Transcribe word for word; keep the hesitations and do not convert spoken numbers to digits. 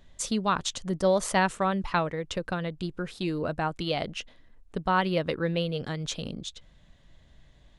As he watched, the dull saffron powder took on a deeper hue about the edge, the body of it remaining unchanged.